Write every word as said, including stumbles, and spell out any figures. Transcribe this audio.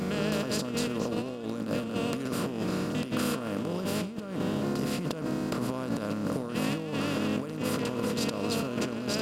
placed onto a wall in a, in a beautiful big frame. Well, if you don't, if you don't provide that, or if your wedding photography style is photojournalistic,